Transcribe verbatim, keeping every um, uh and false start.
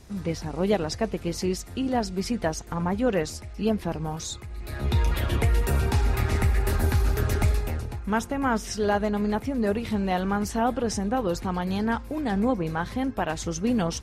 desarrollar las catequesis y las visitas a mayores y enfermos. Más temas. La Denominación de Origen de Almansa ha presentado esta mañana una nueva imagen para sus vinos,